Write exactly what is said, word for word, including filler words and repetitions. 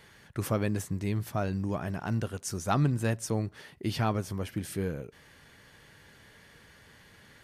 Du verwendest in dem Fall nur eine andere Zusammensetzung. Ich habe zum Beispiel für